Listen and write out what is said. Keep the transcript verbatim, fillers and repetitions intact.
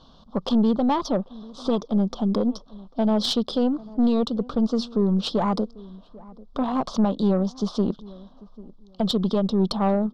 "What can be the matter?" said an attendant, and as she came near to the prince's room, she added, "Perhaps my ear was deceived," and she began to retire